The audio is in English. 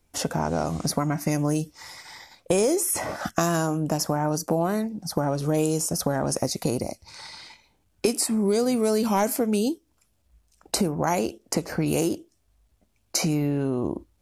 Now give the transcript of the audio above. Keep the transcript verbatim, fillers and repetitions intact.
Chicago is where my family is. Um, that's where I was born. That's where I was raised. That's where I was educated. It's really, really hard for me to write, to create, to